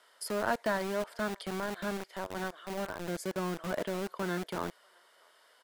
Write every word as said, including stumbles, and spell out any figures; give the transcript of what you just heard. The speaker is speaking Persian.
سرعت دریافتم که من هم می‌توانم همان اندازه به آنها ارائه کنم که آنها